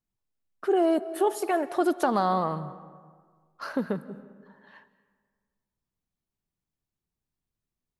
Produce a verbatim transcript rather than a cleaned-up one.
그래, 수업 시간에 터졌잖아.